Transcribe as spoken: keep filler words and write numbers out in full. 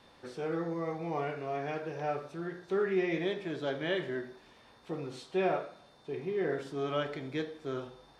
I set her where I wanted. Now I had to have thirty-eight inches I measured from the step to here so that I can get the